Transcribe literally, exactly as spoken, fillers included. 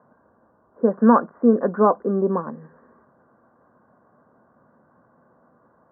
He has not seen a drop in demand.